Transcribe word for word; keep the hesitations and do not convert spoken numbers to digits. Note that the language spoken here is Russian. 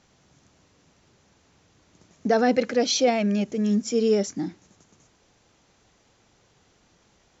Давай прекращай, мне это не интересно.